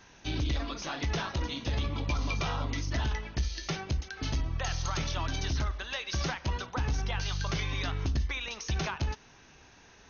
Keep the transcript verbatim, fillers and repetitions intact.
Hindi ang magsalita, kundi daling mo pang mabahong isda. That's right, y'all, you just heard the latest track from the Rapscallion Familia, Piling Sikat.